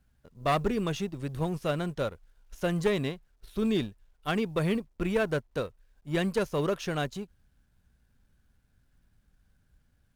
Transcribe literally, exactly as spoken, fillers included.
बाबरी मशीद विध्वंसानंतर संजयने सुनील आणि बहीण प्रिया दत्त यांच्या संरक्षणाची